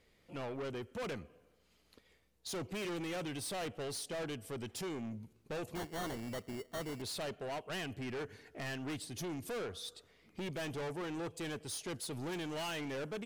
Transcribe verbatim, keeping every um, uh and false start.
know where they put him. So Peter and the other disciples started for the tomb. Both went running, but the other disciple outran Peter and reached the tomb first. He bent over and looked in at the strips of linen lying there, but